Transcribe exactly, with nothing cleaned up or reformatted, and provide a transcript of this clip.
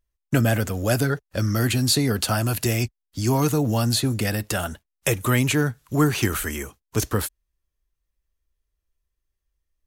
No matter the weather, emergency, or time of day, you're the ones who get it done. At Grainger, we're here for you with prof-